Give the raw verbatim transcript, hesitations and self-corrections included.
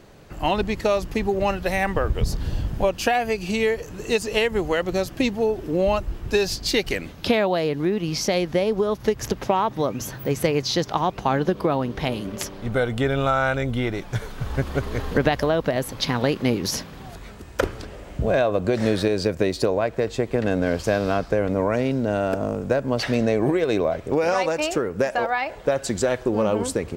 Only because people wanted the hamburgers. Well, traffic here is everywhere because people want this chicken. Caraway and Rudy say they will fix the problems. They say it's just all part of the growing pains. You better get in line and get it. Rebecca Lopez, Channel eight News. Well, the good news is if they still like that chicken and they're standing out there in the rain, uh, that must mean they really like it. Well, right, that's Pete? True. That, is that right? That's exactly what mm-hmm. I was thinking.